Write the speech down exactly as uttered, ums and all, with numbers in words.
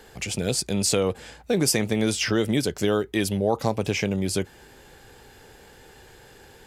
consciousness. And so I think the same thing is true of music. There is more competition in music